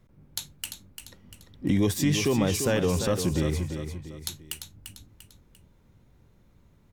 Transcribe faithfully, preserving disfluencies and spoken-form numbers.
You go still show my side on Saturday.